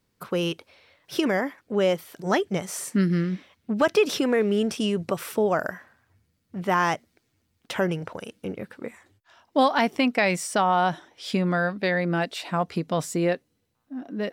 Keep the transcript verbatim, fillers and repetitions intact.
equate humor with lightness. Mm-hmm. What did humor mean to you before that turning point in your career? Well, I think I saw humor very much how people see it. Uh, that